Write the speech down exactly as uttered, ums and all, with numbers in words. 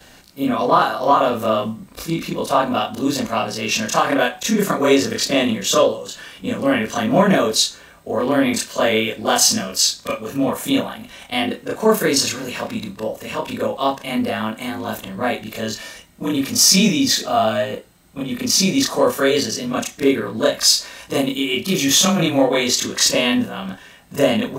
you know, a lot, a lot of uh, people talking about blues improvisation are talking about two different ways of expanding your solos. You know, learning to play more notes or learning to play less notes, but with more feeling. And the chord phrases really help you do both. They help you go up and down and left and right, because when you can see these, uh, when you can see these chord phrases in much bigger licks, then it gives you so many more ways to expand them than